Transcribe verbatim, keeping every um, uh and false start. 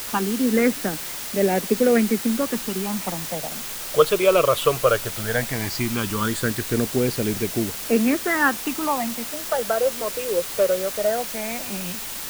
salir ilesa del artículo veinticinco, que serían fronteras. ¿Cuál sería la razón para que tuvieran que decirle a Joanny Sánchez usted no puede salir de Cuba? En ese artículo veinticinco hay varios motivos, pero yo creo que eh,